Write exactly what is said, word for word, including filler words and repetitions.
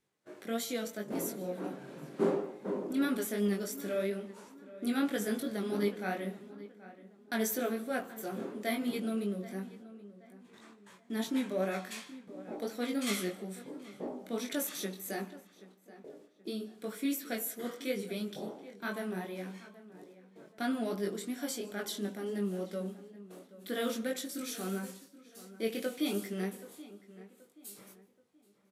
Prosi o ostatnie słowo. Nie mam weselnego stroju, nie mam prezentu dla młodej pary. Ale surowy władco, daj mi jedną minutę. Nasz nieborak podchodzi do muzyków, pożycza skrzypce i po chwili słychać słodkie dźwięki Ave Maria. Pan młody uśmiecha się i patrzy na pannę młodą, która już beczy wzruszona. Jakie to piękne!